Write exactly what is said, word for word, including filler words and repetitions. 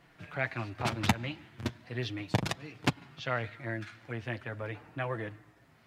Crack on popping. Is that me? It is me. Sorry, Aaron. What do you think there, buddy? No, we're good.